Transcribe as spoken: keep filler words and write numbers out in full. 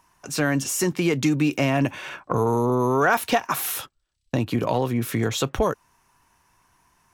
Zerns, Cynthia Doobie, and Rafcaf. Thank you to all of you for your support.